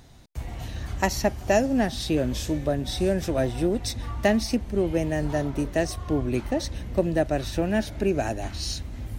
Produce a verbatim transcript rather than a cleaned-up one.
Acceptar donacions, subvencions o ajuts tant si provenen d'entitats públiques com de persones privades.